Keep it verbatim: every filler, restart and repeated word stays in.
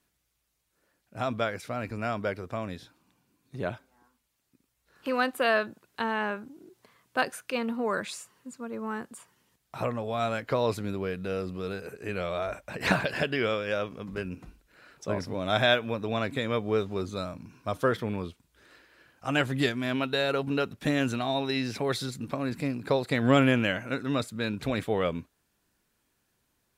Now I'm back. It's funny because now I'm back to the ponies. Yeah. He wants a, a buckskin horse is what he wants. I don't know why that calls to me the way it does, but it, you know, I I, I do. I, I've been like awesome. one. I had one. The one I came up with was um my first one was. I'll never forget, man. My dad opened up the pens, and all these horses and ponies came, colts came running in there. There must have been twenty-four of them.